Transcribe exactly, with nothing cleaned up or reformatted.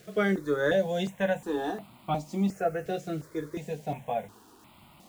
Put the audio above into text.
Point जो है वो इस तरह से है, पश्चिमी सभ्यता संस्कृति से संपर्क।